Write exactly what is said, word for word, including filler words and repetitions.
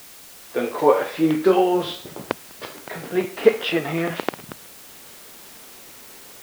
Done quite a few doors, complete kitchen here.